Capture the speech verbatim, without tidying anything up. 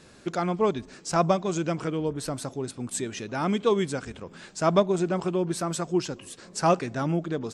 კანონპროექტით საბანკო ზედამხედველობის სამსახურის ფუნქციებშია და ამიტომ ვიძახით, რომ საბანკო ზედამხედველობის სამსახურისათვის ცალკე დამოუკიდებელ